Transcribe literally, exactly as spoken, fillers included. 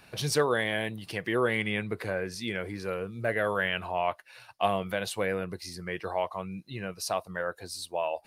Mentions Iran. You can't be Iranian because, you know, he's a mega Iran hawk. Um, Venezuelan because he's a major hawk on, you know, the South Americas as well.